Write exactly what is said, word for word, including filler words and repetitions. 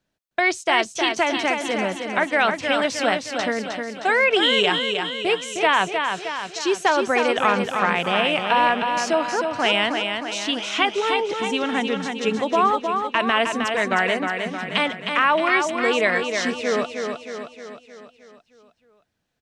First up, Tea Time checks in with our girl Taylor Swift turned thirty. Big stuff. She celebrated on Friday. Um, so her plan, she headlined Z one hundred's Jingle Ball at Madison Square Garden, and hours later she threw